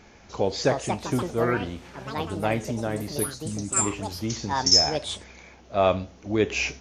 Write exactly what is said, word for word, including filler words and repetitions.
called Section two thirty of the nineteen ninety-six Communications Decency Act, um, which